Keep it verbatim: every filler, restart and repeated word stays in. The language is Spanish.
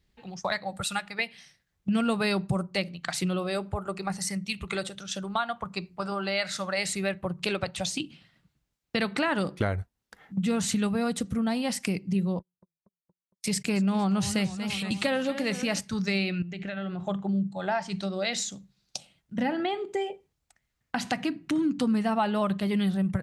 como usuaria, como persona que ve, no lo veo por técnica, sino lo veo por lo que me hace sentir, porque lo ha hecho otro ser humano, porque puedo leer sobre eso y ver por qué lo ha hecho así. Pero claro, claro. yo si lo veo hecho por una I A es que digo, si es que no, no sé. Y claro, es lo que decías tú de, de crear a lo mejor como un collage y todo eso. Realmente, ¿hasta qué punto me da valor que haya una,